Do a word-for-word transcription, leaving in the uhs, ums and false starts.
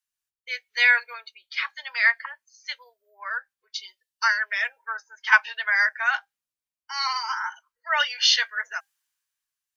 it, they're going to be Captain America Civil War, which is Iron Man versus Captain America. Ah, uh, for all you shippers out.